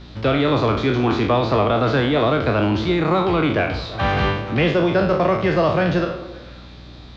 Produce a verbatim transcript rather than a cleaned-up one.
Victòria a les eleccions municipals celebrades ahir alhora que denuncia irregularitats. Més de vuitanta parròquies de la franja de...